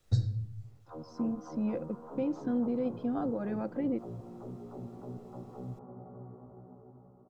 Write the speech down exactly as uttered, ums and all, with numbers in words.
Sim, sim, eu- pensando direitinho agora, eu acredito